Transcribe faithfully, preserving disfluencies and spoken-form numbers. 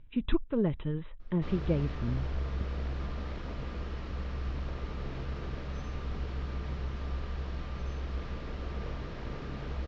She took the letters as he gave them.